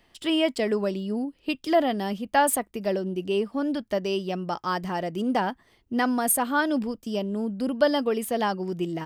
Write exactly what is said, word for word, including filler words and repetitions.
ರಾಷ್ಟ್ರೀಯ ಚಳುವಳಿಯು ಹಿಟ್ಲರನ ಹಿತಾಸಕ್ತಿಗಳೊಂದಿಗೆ ಹೊಂದುತ್ತದೆ ಎಂಬ ಆಧಾರದಿಂದ ನಮ್ಮ ಸಹಾನುಭೂತಿಯನ್ನು ದುರ್ಬಲಗೊಳಿಸಲಾಗುವುದಿಲ್ಲ.